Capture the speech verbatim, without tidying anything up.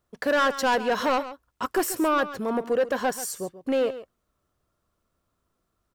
शङ्कराचार्यः अकस्मात् मम पुरतः स्वप्ने